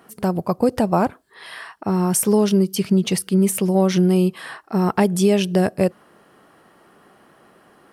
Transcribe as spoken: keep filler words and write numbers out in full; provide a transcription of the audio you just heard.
того, какой товар, сложный технически, несложный, одежда.